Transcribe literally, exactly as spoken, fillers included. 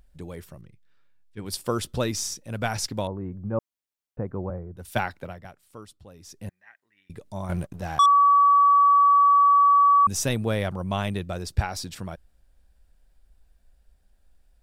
away from me. If it was first place in a basketball league, no take away the fact that I got first place in that league on that. In the same way, I'm reminded by this passage from my